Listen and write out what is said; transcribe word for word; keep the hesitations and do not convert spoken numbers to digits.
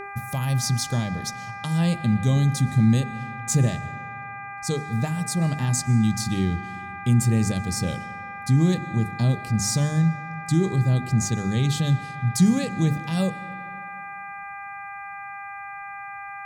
five subscribers. I am going to commit today. So that's what I'm asking you to do in today's episode. Do it without concern. Do it without consideration. Do it without